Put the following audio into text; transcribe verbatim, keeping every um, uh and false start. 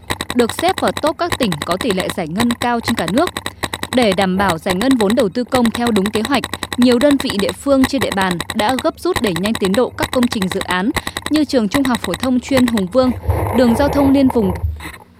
được xếp vào top các tỉnh có tỷ lệ giải ngân cao trên cả nước. Để đảm bảo giải ngân vốn đầu tư công theo đúng kế hoạch, nhiều đơn vị địa phương trên địa bàn đã gấp rút đẩy nhanh tiến độ các công trình dự án như trường Trung học phổ thông chuyên Hùng Vương, đường giao thông liên vùng,